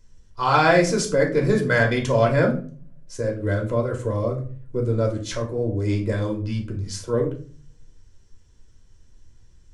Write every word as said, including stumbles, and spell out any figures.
"I suspect that his mammy taught him," said Grandfather Frog, with another chuckle way down deep in his throat.